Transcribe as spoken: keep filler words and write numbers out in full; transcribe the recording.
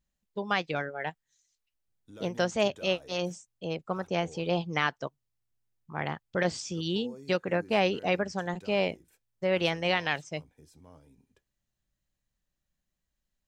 tu mayor, ¿verdad? Y learning to entonces eh, dive es, eh, ¿cómo te at iba a decir? all. Es nato, ¿verdad? Pero The sí, boy yo who creo que is hay, hay learning to personas que dive has deberían a de lot ganarse. on his mind.